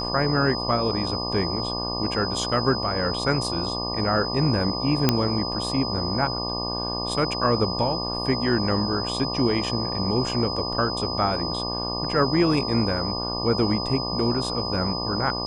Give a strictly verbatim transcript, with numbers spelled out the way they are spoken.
primary qualities of things which are discovered by our senses and are in them even when we perceive them not. Such are the bulk, figure, number, situation, and motion of the parts of bodies, which are really in them, whether we take notice of them or not.